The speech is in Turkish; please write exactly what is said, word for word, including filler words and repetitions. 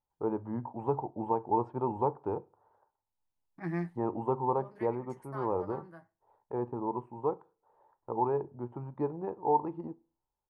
Öyle büyük uzak uzak orası biraz uzaktı. Hı hı. Yani uzak olarak bir Londra yerlere bir buçuk saat götürmüyorlardı. falan da. Evet evet orası uzak. Ya oraya götürdüklerinde oradaki